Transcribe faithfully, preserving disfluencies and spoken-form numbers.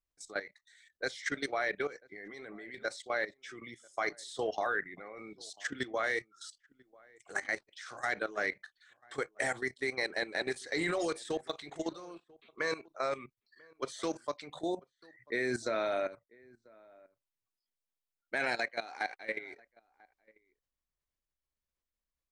It's like, that's truly why I do it. You know what I mean? And maybe that's why I truly fight so hard, you know, and it's truly why, like, I try to, like, put everything, and, and, and it's, and you know what's so fucking cool, though? Man, um, what's so fucking cool is, uh, man, I, like, uh, I, I,